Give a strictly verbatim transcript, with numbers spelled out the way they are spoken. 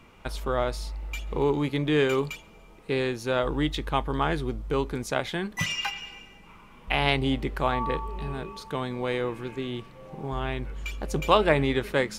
That's for us. But what we can do is uh, reach a compromise with bill concession, and he declined it, and that's going way over the line. That's a bug I need to fix.